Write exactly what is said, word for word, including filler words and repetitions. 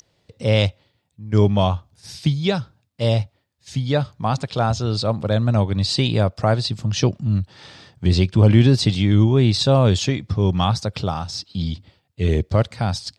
af nummer fire af fire masterclasses om, hvordan man organiserer privacy-funktionen. Hvis ikke du har lyttet til de øvrige, så søg på masterclass i øh, podcast